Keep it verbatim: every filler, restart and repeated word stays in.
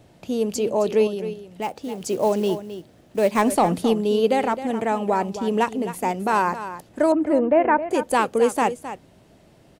ทีม Geodream และทีม Geonic โดยทั้งสองทีมนี้ได้รับเงินรางวัลทีมละ หนึ่งแสน บาทรวมถึงได้รับสิทธิ์จากบริษัท